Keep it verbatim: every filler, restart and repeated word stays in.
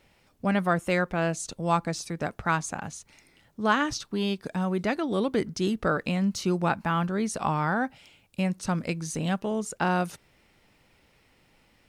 one of our therapists walk us through that process. Last week, uh, we dug a little bit deeper into what boundaries are and some examples of